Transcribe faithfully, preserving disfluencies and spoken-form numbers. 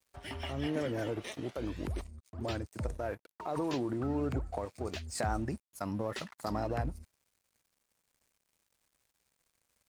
അങ്ങനെ ഞാനൊരു കൂട്ടങ്ങ് കൂട്ടി മണിച്ചിത്രത്താഴിട്ട്. അതോടുകൂടി ഒരു കുഴപ്പമില്ല, ശാന്തി, സന്തോഷം, സമാധാനം.